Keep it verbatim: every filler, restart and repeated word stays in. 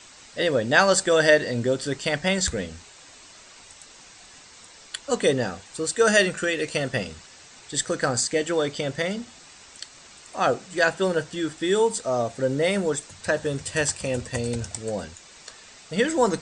Anyway, now let's go ahead and go to the campaign screen. Okay, now, so let's go ahead and create a campaign. Just click on schedule a campaign. Alright, you gotta fill in a few fields. Uh, for the name, we'll type in test campaign one. And here's one of the